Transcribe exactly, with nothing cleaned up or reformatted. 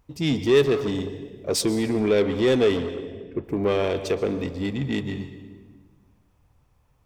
ti jetati a somi ɗum laabi jeenayi to tuma capanɗe jeeɗiɗi e ɗiɗi